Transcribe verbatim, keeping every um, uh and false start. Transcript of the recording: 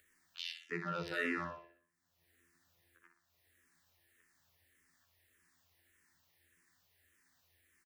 してくださいよ。